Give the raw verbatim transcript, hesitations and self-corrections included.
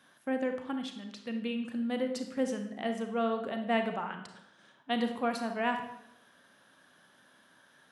further punishment than being committed to prison as a rogue and vagabond. And of course ever after.